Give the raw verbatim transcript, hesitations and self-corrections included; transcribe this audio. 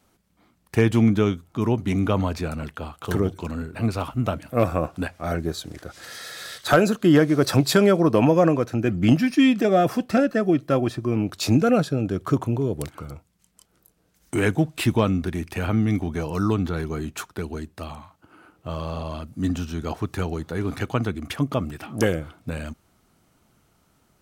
대중적으로 민감하지 않을까. 거부권을 행사한다면. 어허, 네. 알겠습니다. 자연스럽게 이야기가 정치 영역으로 넘어가는 것 같은데 민주주의가 후퇴되고 있다고 지금 진단하시는데 그 근거가 뭘까요? 외국 기관들이 대한민국의 언론 자유가 위축되고 있다. 어, 민주주의가 후퇴하고 있다. 이건 객관적인 평가입니다. 네. 네.